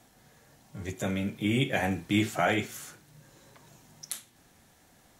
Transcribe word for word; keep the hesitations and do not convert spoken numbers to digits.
vitamin E and B five.